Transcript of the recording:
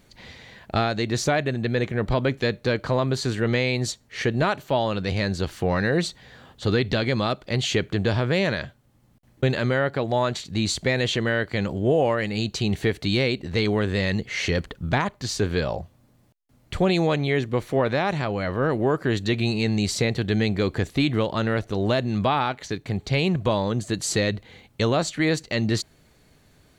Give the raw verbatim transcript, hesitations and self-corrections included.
Uh, they decided in the Dominican Republic that uh, Columbus's remains should not fall into the hands of foreigners, so they dug him up and shipped him to Havana. When America launched the Spanish-American War in eighteen fifty-eight, they were then shipped back to Seville. twenty-one years before that, however, workers digging in the Santo Domingo Cathedral unearthed a leaden box that contained bones that said, "Illustrious and dis-